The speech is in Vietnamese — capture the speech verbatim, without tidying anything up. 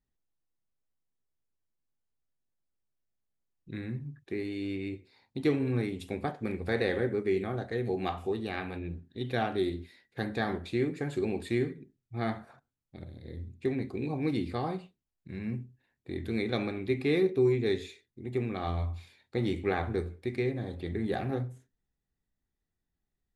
Ừ. Thì nói chung thì phong cách mình cũng phải đẹp ấy, bởi vì nó là cái bộ mặt của già mình, ít ra thì khang trang một xíu, sáng sủa một xíu ha. ờ, Chung thì cũng không có gì khó ấy. Ừ. Thì tôi nghĩ là mình thiết kế tôi thì nói chung là cái gì cũng làm cũng được, thiết kế này chuyện đơn giản thôi.